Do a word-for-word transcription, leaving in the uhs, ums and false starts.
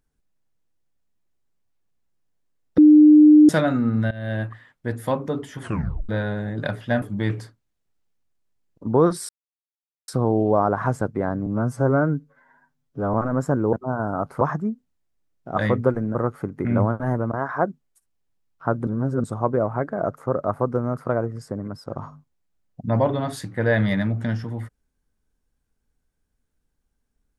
مثلا آه، بتفضل تشوف ال- الافلام في البيت؟ بص، هو على حسب يعني. مثلا لو انا مثلا لو انا اطفال وحدي، ايوه. افضل ان اتفرج في البيت. لو امم. انا هيبقى معايا حد حد من مثلا صحابي او حاجه، أتفر... افضل ان انا اتفرج عليه في السينما الصراحه. انا برضو نفس الكلام، يعني ممكن اشوفه